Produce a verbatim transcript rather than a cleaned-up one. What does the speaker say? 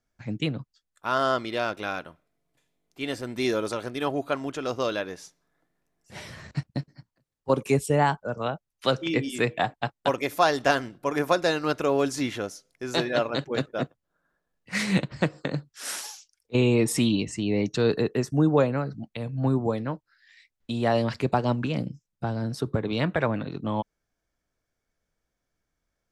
argentinos. Ah, mirá, claro. Tiene sentido, los argentinos buscan mucho los dólares. ¿Por qué será, verdad? ¿Por qué Y será? porque faltan, porque faltan en nuestros bolsillos. Esa sería la respuesta. Eh, sí, sí, de hecho e- es muy bueno, es, mu- es muy bueno y además que pagan bien, pagan súper bien, pero bueno, no,